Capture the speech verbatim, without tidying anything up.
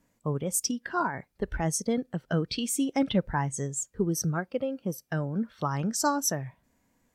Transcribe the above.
Otis T. Carr, the president of O T C Enterprises, who was marketing his own flying saucer.